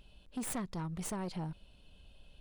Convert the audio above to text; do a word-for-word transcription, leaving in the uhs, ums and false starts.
He sat down beside her.